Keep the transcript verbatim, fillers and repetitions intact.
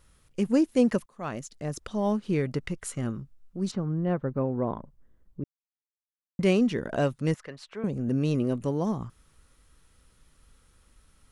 If we think of Christ as Paul here depicts him, we shall never go wrong. We are in danger of misconstruing the meaning of the law.